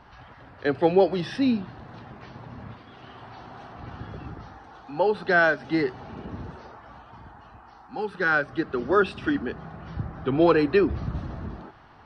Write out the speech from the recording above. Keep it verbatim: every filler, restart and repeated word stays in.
And from what we see, most guys get most guys get the worst treatment the more they do.